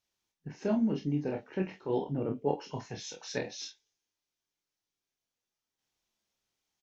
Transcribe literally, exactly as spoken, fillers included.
The film was neither a critical nor a box office success.